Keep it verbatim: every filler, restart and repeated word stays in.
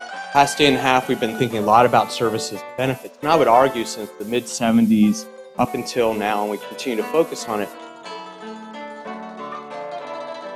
Past day and a half, we've been thinking a lot about services and benefits. And I would argue since the mid seventies up until now, and we continue to focus on it,